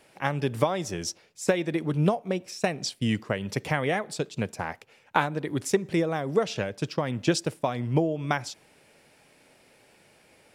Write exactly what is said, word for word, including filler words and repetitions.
and advisors say that it would not make sense for Ukraine to carry out such an attack, and that it would simply allow Russia to try and justify more mass